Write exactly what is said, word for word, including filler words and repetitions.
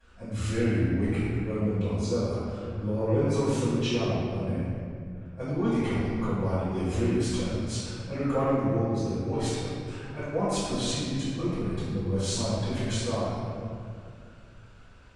and very wicked Roman dancer Lorenzo Feliciano and the worthy couple combined their various talents and regarding the world as their oyster, at once proceeded to operate in the most scientific style.